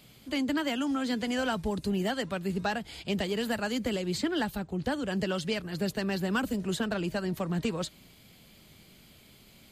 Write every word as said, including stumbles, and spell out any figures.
treintena de alumnos ya han tenido la oportunidad de participar en talleres de radio y televisión en la facultad durante los viernes de este mes de marzo. Incluso han realizado informativos.